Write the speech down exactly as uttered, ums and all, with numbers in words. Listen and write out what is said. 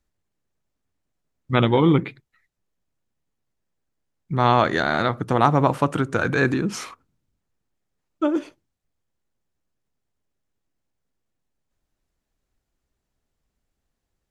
ما انا بقول لك. ما يعني انا كنت بلعبها بقى في فتره اعدادي اصلا.